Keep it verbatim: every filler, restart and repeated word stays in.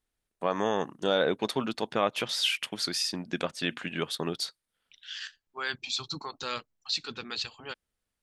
Vraiment, ouais, le contrôle de température, je trouve c'est aussi une des parties les plus dures, sans doute. Ouais, puis surtout quand t'as, aussi quand ta matière première.